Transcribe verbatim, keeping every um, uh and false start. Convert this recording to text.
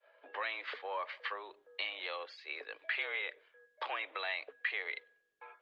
bring forth fruit in your season. Period. Point blank. Period.